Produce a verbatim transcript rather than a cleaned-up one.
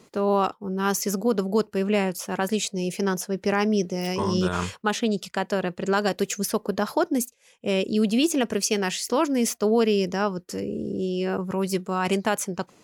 что у нас из года в год появляются различные финансовые пирамиды О, и да. мошенники, которые предлагают очень высокую доходность. И удивительно, при всей нашей сложной истории, да, вот и вроде бы ориентация на такую